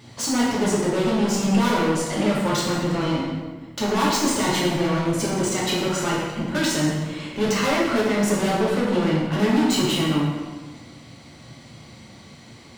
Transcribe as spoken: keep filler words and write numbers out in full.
Select to visit the Reagan Museum Galleries at Air Force One Pavilion. To watch the statue unveiling and see what the statue looks like in person, the entire program is available for viewing on our YouTube channel.